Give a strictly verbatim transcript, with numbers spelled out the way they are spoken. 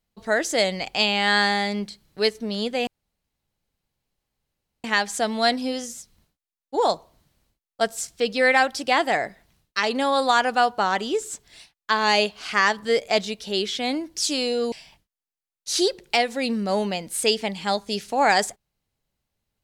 person, and with me they have someone who's cool. Let's figure it out together. I know a lot about bodies. I have the education to keep every moment safe and healthy for us.